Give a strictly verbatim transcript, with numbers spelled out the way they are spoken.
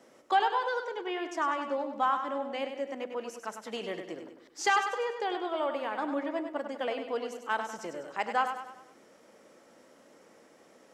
കൊലപാതകത്തിന് ഉപയോഗിച്ച ആയുധവും വാഹനവും നേരത്തെ തന്നെ പോലീസ് കസ്റ്റഡിയിലെടുത്തിരുന്നു. ശാസ്ത്രീയ തെളിവുകളോടെയാണ് മുഴുവൻ പ്രതികളെയും പോലീസ് അറസ്റ്റ് ചെയ്തത്. ഹരിദാസ്